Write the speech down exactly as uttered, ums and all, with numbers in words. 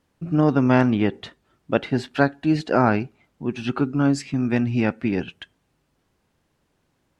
I didn't know the man yet, but his practised eye would recognize him when he appeared.